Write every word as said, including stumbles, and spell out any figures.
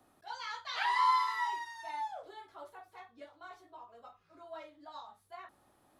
ก็แล้วแต่แกเพื่อนเขาแซ่บๆเยอะมากฉันบอกเลยว่ารวยหล่อแซ่บ